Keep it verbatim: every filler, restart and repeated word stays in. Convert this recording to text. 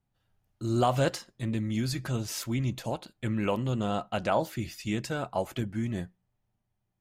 Lovett in dem Musical Sweeney Todd im Londoner Adelphi Theatre auf der Bühne.